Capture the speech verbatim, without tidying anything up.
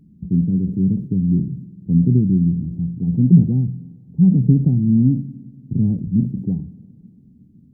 ถึงใจจะซื้อรถยนต์อยู่ผมก็ดูดูอยู่นะครับหลายคนก็บอกว่าถ้าจะซื้อตอนนี้รออีกนิดดีกว่า